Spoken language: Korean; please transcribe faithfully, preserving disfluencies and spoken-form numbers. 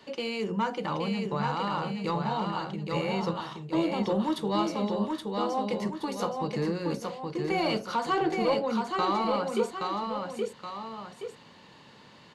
게 음악이 나오는 거야. 영어 음악인데. 그래서 어, 나 너무 좋아서 너무 좋아서 이렇게 듣고 있었거든. 근데 가사를 들어보니까 시스가